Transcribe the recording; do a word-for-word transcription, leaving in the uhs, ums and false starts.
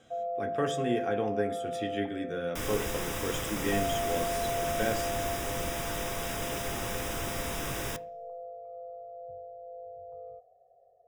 Like personally, I don't think strategically the approach from the first two games was the best.